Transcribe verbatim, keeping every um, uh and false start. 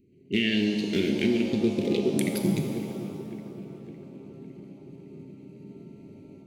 And uh, I'm going to put the follow link.